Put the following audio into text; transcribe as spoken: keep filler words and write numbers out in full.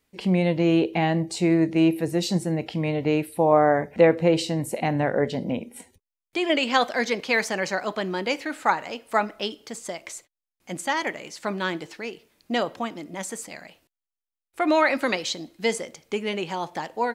community and to the physicians in the community for their patients and their urgent needs. Dignity Health Urgent Care Centers are open Monday through Friday from eight to six and Saturdays from nine to three. No appointment necessary. For more information, visit dignity health dot org